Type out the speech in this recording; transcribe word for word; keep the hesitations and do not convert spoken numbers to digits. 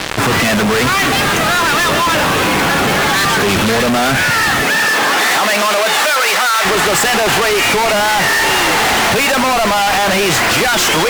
voor Canterbury. Steve Mortimer. Coming onto it very hard was the centre three quarter. Peter Mortimer, and he's just